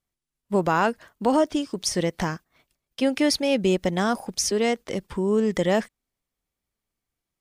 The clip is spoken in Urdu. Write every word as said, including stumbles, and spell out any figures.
وہ باغ بہت ہی خوبصورت تھا کیونکہ اس میں بے پناہ خوبصورت پھول، درخت